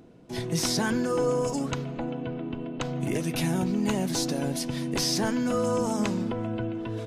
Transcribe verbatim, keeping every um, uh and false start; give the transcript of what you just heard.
This I know, yeah, the count never stops. This I know.